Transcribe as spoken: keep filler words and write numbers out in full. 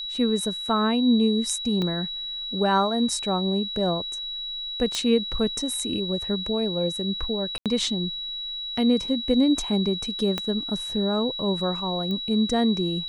She was a fine new steamer, well and strongly built, but she had put to sea with her boilers in poor condition, and it had been intended to give them a thorough overhauling in Dundee.